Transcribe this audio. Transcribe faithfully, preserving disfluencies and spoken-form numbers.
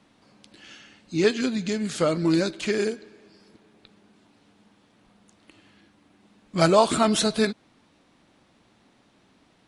یه جا دیگه می‌فرماید که ولا خمسة